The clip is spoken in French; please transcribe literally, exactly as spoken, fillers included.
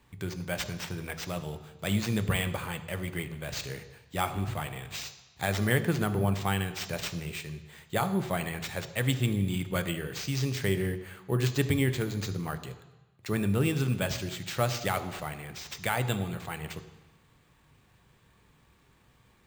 those investments to the next level by using the brand behind every great investor, Yahoo Finance. As America's number one finance destination, Yahoo Finance has everything you need, whether you're a seasoned trader or just dipping your toes into the market. Join the millions of investors who trust Yahoo Finance to guide them on their financial